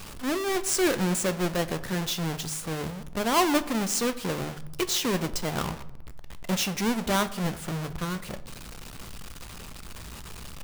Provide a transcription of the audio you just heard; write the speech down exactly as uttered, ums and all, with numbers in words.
I'm not certain, said Rebecca conscientiously, but I'll look in the circular. It's sure to tell. And she drew the document from her pocket.